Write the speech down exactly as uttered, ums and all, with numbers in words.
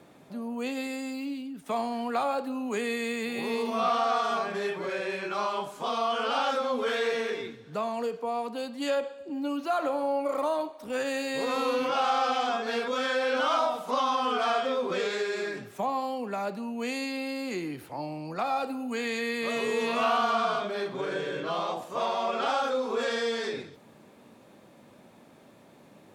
Doué, font la douée. Ouah, déboué, l'enfant la douée. Dans le port de Dieppe, nous allons rentrer. Ouah, déboué, l'enfant la douée. Font la douée, font la douée. Ouah, déboué, l'enfant la douée.